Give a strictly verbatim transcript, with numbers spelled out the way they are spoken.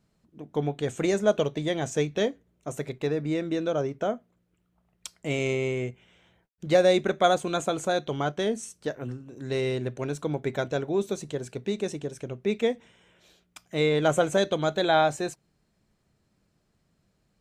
como que fríes la tortilla en aceite hasta que quede bien, bien doradita. Eh, ya de ahí preparas una salsa de tomates, ya, le, le pones como picante al gusto, si quieres que pique, si quieres que no pique. Eh, la salsa de tomate la haces